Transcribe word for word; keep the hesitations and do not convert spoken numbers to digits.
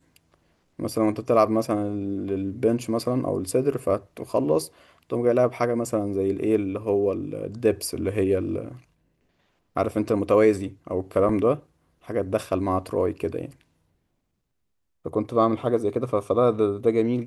مثلا وانت بتلعب مثلا ال- البنش مثلا او الصدر فتخلص، تقوم جاي لاعب حاجة مثلا زي الايه اللي هو الدبس اللي هي ال- عارف انت المتوازي او الكلام ده، حاجة تدخل مع تراي كده يعني. فكنت بعمل حاجة زي كده ف- فده ده, ده جميل